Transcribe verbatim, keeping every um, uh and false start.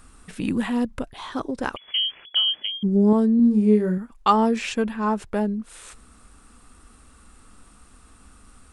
If you had but held out one year, I should have been f-